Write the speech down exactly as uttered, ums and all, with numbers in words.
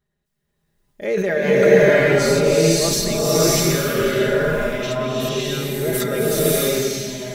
Hey there, anchors. Listening to